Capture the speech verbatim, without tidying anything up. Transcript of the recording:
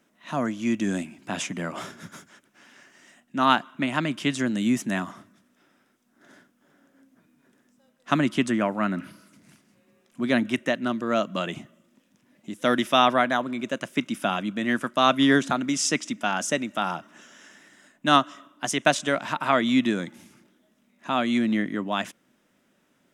How are you doing, Pastor Darrell? Not, man, how many kids are in the youth now? How many kids are y'all running? We're going to get that number up, buddy. You're thirty-five right now. We're going to get that to fifty-five. You've been here for five years. Time to be sixty-five, seventy-five. No, I say, Pastor Darrell, how are you doing? How are you and your, your wife?